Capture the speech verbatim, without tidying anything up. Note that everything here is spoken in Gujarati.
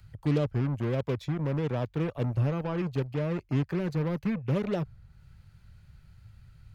ડ્રેકુલા ફિલ્મ જોયા પછી મને રાત્રે અંધારાવાળી જગ્યાએ એકલા જવાથી ડર લાગે.